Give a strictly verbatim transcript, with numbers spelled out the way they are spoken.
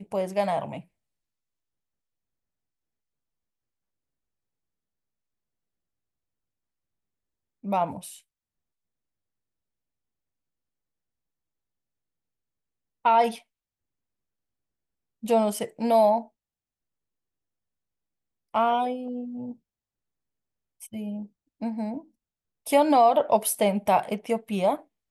puedes ganarme. Vamos. Ay, yo no sé. No. Ay, sí. Ujú. ¿Qué honor ostenta Etiopía?